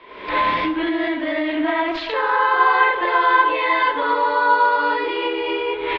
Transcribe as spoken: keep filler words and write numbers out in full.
by wyrwać świat dla niewoli.